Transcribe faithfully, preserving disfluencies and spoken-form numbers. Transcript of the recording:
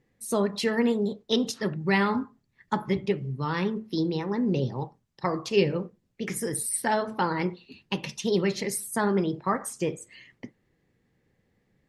So journeying into the realm of the divine female and male, part two, because it was so fun and continuous. There's so many parts to it.